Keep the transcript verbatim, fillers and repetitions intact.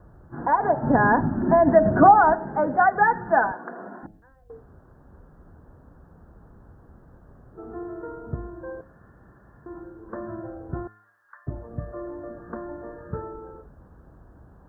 editor, and of course, a director.